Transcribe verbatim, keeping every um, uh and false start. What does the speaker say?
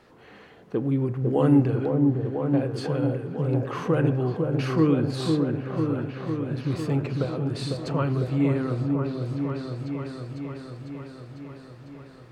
that we would wonder at uh, the incredible truths uh, as we think about this time of year.